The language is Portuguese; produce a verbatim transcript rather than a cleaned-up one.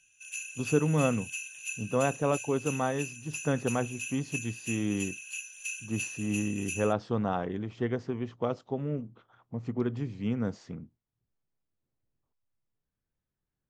do ser humano. Então é aquela coisa mais distante, é mais difícil de se, de se relacionar. Ele chega a ser visto quase como um- uma figura divina, assim.